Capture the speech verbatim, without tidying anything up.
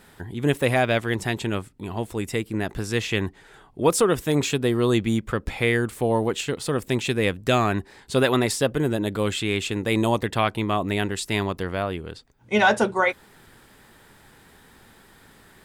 Even if they have every intention of, you know, hopefully taking that position, what sort of things should they really be prepared for? What sh- sort of things should they have done so that when they step into that negotiation, they know what they're talking about and they understand what their value is? You know, it's a great